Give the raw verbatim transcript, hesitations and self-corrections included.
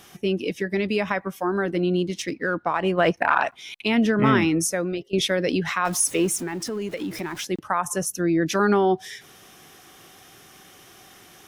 think if you're going to be a high performer, then you need to treat your body like that and your mm. mind. So making sure that you have space mentally that you can actually process through your journal,